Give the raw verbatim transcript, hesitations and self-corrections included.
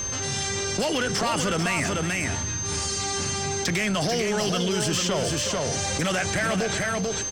What would it profit a man to gain the whole world and lose his soul? You know that parable? Parable.